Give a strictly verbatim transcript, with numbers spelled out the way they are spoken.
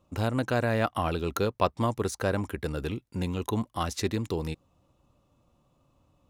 സാധാരണക്കാരായ ആളുകൾക്ക് പദ്മ പുരസ്കാരം കിട്ടുന്നതിൽ നിങ്ങൾക്കും ആശ്ചര്യം തോന്നി.